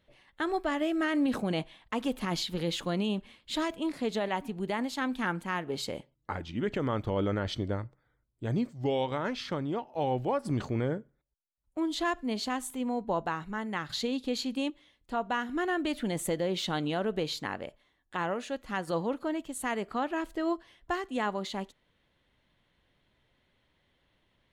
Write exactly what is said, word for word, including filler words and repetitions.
اما برای من میخونه اگه تشویقش کنیم شاید این خجالتی بودنش هم کمتر بشه. عجیبه که من تا حالا نشنیدم. یعنی واقعا شانیا آواز میخونه؟ اون شب نشستیم و با بهمن نقشه‌ای کشیدیم تا بهمنم بتونه صدای شانیا رو بشنوه. قرار شد تظاهر کنه که سر کار رفته و بعد یواشکی